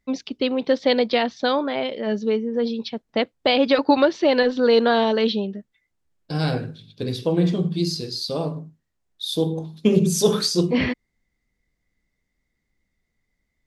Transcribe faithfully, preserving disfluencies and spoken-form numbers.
filmes que tem muita cena de ação, né? Às vezes a gente até perde algumas cenas lendo a legenda. Ah, principalmente One Piece, é só soco, soco, soco.